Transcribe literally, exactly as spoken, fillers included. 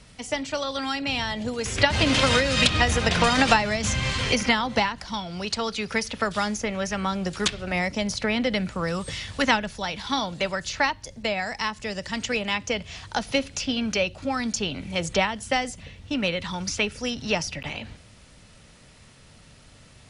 A Central Illinois man who was stuck in Peru because of the coronavirus is now back home. We told you Christopher Brunson was among the group of Americans stranded in Peru without a flight home. They were trapped there after the country enacted a fifteen day quarantine. His dad says he made it home safely yesterday.